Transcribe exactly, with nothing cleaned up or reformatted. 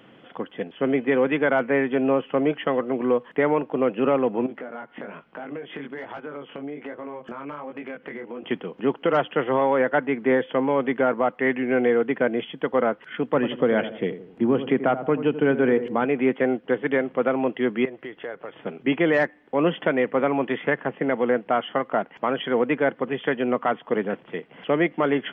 করছেন। শ্রমিকদের অধিকার আদায়ের জন্য শ্রমিক সংগঠনগুলো তেমন কোনো জোরালো ভূমিকা রাখছে না। গার্মেন্ট শিল্পে হাজারো শ্রমিক এখনো নানা অধিকার থেকে বঞ্চিত। যুক্তরাষ্ট্র সহ একাধিক দেশ শ্রম অধিকার বা ট্রেড ইউনিয়নের অধিকার নিশ্চিত করার সুপারিশ করে আসছে। দিবসটি তাৎপর্য তুলে ধরে বাণী দিয়েছেন প্রেসিডেন্ট, প্রধানমন্ত্রী ও বিএনপির চেয়ারপারসন। বিকেলে এক অনুষ্ঠানে প্রধানমন্ত্রী শেখ হাসিনা বলেন তার সরকার মানুষের অধিকার প্রতিষ্ঠার জন্য কাজ করে যাচ্ছে। শ্রমিক মালিক